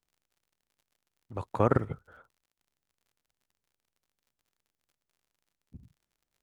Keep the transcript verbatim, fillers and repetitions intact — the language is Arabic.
بكر.